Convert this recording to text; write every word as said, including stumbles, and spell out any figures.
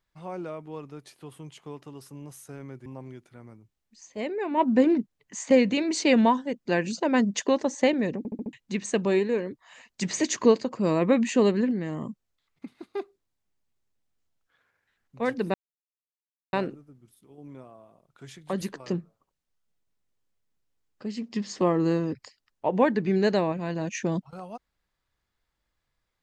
Hala bu arada Cheetos'un çikolatalısını nasıl sevmediğimi anlam getiremedim. Sevmiyorum abi. Benim sevdiğim bir şeyi mahvettiler. Düşünsene ben çikolata sevmiyorum. Cipse bayılıyorum. Cipse çikolata koyuyorlar. Böyle bir şey olabilir mi ya? Bu arada ben, ben Cipslerde de bir sürü. Oğlum ya. Kaşık cips acıktım. vardı. Kaşık cips vardı, evet. Aa, bu arada Bim'de de var hala şu an. Hala var.